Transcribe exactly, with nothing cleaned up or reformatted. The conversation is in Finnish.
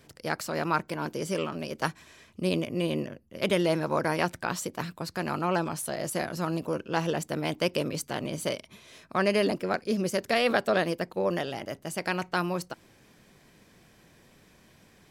jaksoa ja markkinointia silloin niitä, niin, niin edelleen me voidaan jatkaa sitä, koska ne on olemassa ja se, se on niin kuin lähellä sitä meidän tekemistä, niin se on edelleenkin ihmiset, jotka eivät ole niitä kuunnelleet, että se kannattaa muistaa.